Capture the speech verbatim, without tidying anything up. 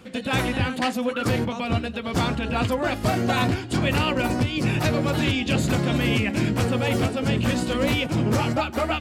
The daggy down tussle with the big bubble on it, they're about to dazzle. We're a fun band, doing R and B. Everybody just look at me. But to make, but to make history. Rap, rap, rap, rap.